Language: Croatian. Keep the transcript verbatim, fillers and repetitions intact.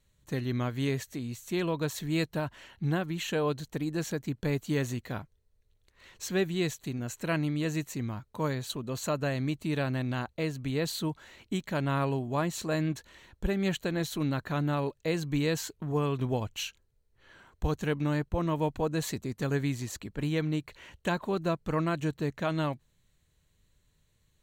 Teljima vijesti iz cijeloga svijeta na više od trideset pet jezika. Sve vijesti na stranim jezicima koje su do sada emitirane na S B S-u i kanalu Viceland premještene su na kanal S B S World Watch. Potrebno je ponovo podesiti televizijski prijemnik tako da pronađete kanal